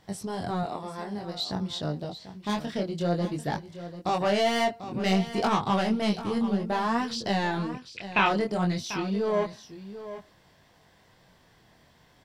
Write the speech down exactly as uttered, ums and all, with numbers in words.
اسم آقا رو نوشتم ایشالله. حرف خیلی جالبی زد. آقای مهدی آه آقای مهدی نوربخش فعال دانشجویی و